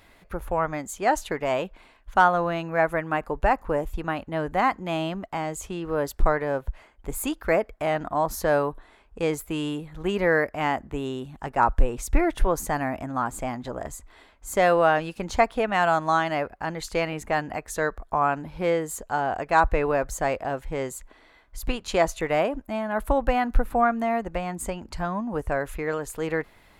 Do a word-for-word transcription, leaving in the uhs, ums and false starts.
performance yesterday following Reverend Michael Beckwith. You might know that name as he was part of The Secret and also is the leader at the Agape Spiritual Center in Los Angeles. So uh, you can check him out online. I understand he's got an excerpt on his uh, Agape website of his speech yesterday. And our full band performed there, the band Saint Tone, with our fearless leader,